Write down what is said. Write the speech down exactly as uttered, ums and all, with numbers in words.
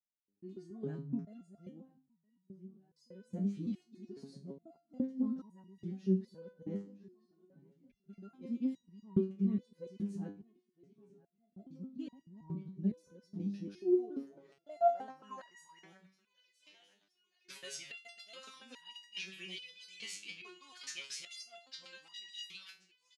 Je venais